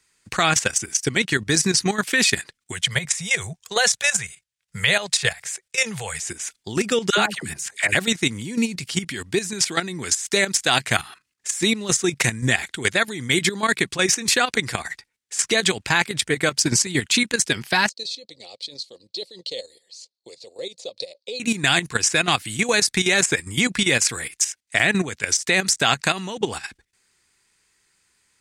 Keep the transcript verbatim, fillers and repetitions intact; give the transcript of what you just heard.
Processes to make your business more efficient, which makes you less busy. Mail checks, invoices, legal documents, and everything you need to keep your business running with Stamps dot com. Seamlessly connect with every major marketplace and shopping cart. Schedule package pickups and see your cheapest and fastest shipping options from different carriers, with rates up to eighty-nine percent off U S P S and U P S rates, and with the Stamps dot com mobile app.